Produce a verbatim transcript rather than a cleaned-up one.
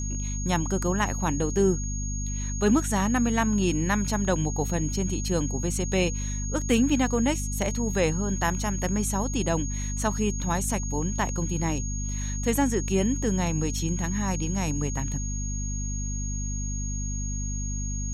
nhằm cơ cấu lại khoản đầu tư. Với mức giá năm mươi lăm nghìn năm trăm đồng một cổ phần trên thị trường của vê xê pê, ước tính Vinaconex sẽ thu về hơn tám trăm tám mươi sáu tỷ đồng sau khi thoái sạch vốn tại công ty này. Thời gian dự kiến từ ngày mười chín tháng hai đến ngày mười tám tháng